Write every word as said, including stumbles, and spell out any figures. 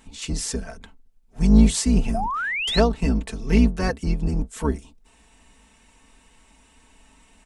she said. "When you see him, tell him to leave that evening free."